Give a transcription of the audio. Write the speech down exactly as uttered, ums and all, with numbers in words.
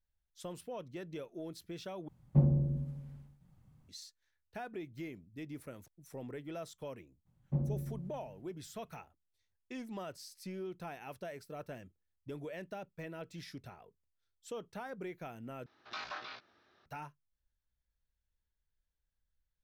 Some sports get their own special ways. Tie-break game dey different from regular scoring. For football, wey be soccer, if match still tie after extra time, dem go enter penalty shootout. So tiebreaker na